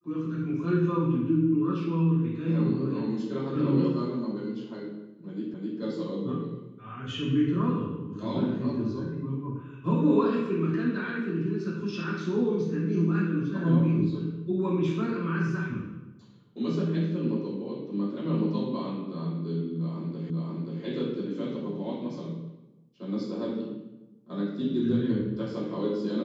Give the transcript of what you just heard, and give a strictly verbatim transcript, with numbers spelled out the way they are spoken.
وياخدك مخالفة وتدّي له رشوة والحكاية هو والرواية، هو المشكلة حتى لو هو فالموضوع فعلًا ما بيعملش حاجة، ما دي ما دي الكارثة الأكبر ع بقى. عشان بيتراضى واخد آه، بالك آه أنت بالضبط. إزاي؟ ما هو هو واقف في المكان ده عارف إن في ناس هتخش عكسه، هو مستنيهم أهلًا وسهلًا آه بيهم، بالضبط. هو مش فارقة معاه الزحمة. ومثلًا حتّة المطبّات، طب ما تعمل مطب عند عند ال عند ال عند الحتت اللي فيها تقاطعات مثلًا، عشان الناس تهدّي. أنا كتير جدًا تمام. كانت بتحصل حوادث، يعني